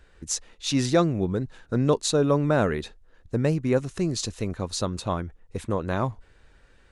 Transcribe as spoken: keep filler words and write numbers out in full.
It's, she's a young woman and not so long married. There may be other things to think of sometime, if not now.